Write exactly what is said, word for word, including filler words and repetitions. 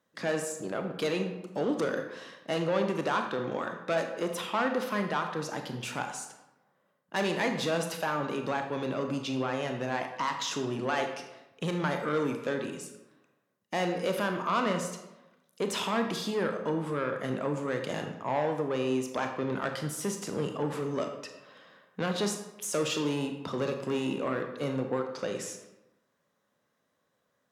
'cause, you know, getting older and going to the doctor more, but it's hard to find doctors I can trust. I mean, I just found a Black woman O B G Y N that I actually like in my early thirties. And if I'm honest, it's hard to hear over and over again all the ways Black women are consistently overlooked, not just socially, politically, or in the workplace.